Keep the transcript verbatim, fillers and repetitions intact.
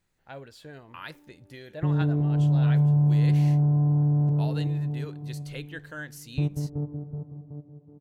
I would assume. I think, dude, they don't have that much left. I wish all they need to do just take your current seeds.